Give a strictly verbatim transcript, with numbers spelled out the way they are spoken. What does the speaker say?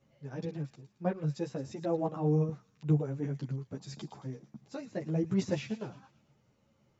Yeah, I didn't have to. Mine was just like sit down one hour, do whatever you have to do, but just keep quiet. So it's like library session lah.